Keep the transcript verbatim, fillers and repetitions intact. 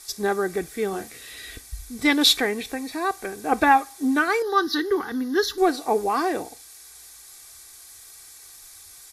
It's never a good feeling. Then a strange things happened. About nine months into it, I mean, this was a while.